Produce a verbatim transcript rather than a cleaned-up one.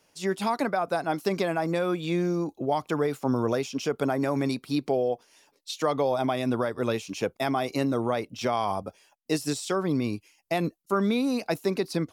You're talking about that, and I'm thinking, and I know you walked away from a relationship, and I know many people struggle. Am I in the right relationship? Am I in the right job? Is this serving me? And for me, I think it's important